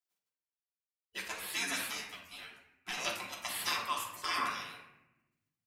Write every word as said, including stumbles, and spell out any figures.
You can see the seed here.